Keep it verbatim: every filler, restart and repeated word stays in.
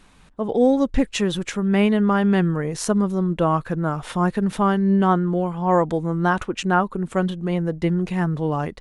Of all the pictures which remain in my memory, some of them dark enough, I can find none more horrible than that which now confronted me in the dim candlelight.